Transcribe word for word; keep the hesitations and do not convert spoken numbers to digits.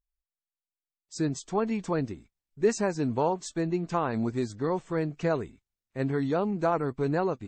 Since twenty twenty, this has involved spending time with his girlfriend Kelly and her young daughter Penelope.